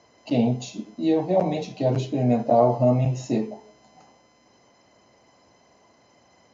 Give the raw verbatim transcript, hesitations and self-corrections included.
quente e eu realmente quero experimentar o ramen seco.